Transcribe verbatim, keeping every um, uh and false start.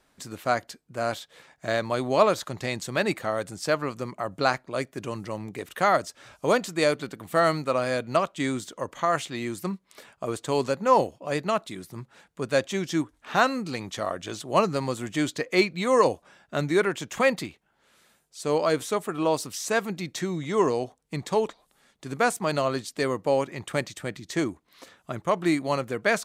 to the fact that uh, my wallet contained so many cards and several of them are black like the Dundrum gift cards. I went to the outlet to confirm that I had not used or partially used them. I was told that no, I had not used them, but that due to handling charges, one of them was reduced to eight euro and the other to twenty. So I've suffered a loss of seventy-two euro in total. To the best of my knowledge, they were bought in twenty twenty-two. I'm probably one of their best